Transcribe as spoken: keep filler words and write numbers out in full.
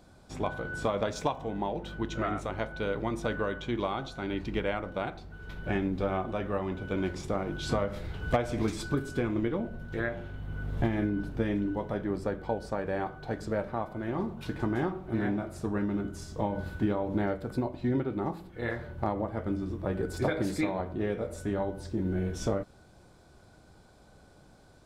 Slough it. So they slough or molt, which right. means they have to, once they grow too large, they need to get out of that, and uh, they grow into the next stage. So basically splits down the middle. Yeah. And then what they do is they pulsate out. It takes about half an hour to come out, and yeah. then that's the remnants of the old. Now, if it's not humid enough, yeah. uh, what happens is that they get stuck inside. Yeah, that's the old skin there. So.